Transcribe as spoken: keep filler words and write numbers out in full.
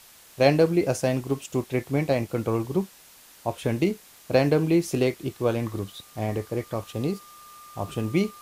Randomly assign groups to treatment and control group. Option D. Randomly select equivalent groups. And the correct option is option B.